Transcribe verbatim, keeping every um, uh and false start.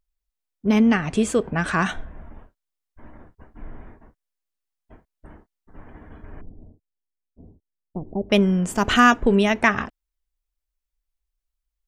แน่นหนาที่สุดนะคะต่อไปเป็นสภาพภูมิอากาศ